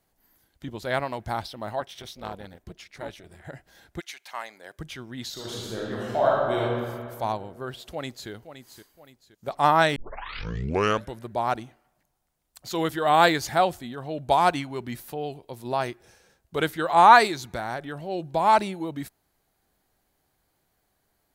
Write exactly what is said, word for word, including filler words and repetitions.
People say, I don't know, Pastor, my heart's just not in it. Put your treasure there. Put your time there. Put your resources there. Your heart will follow. Verse twenty-two. twenty-two. twenty-two. The eye, lamp of the body. So if your eye is healthy, your whole body will be full of light. But if your eye is bad, your whole body will be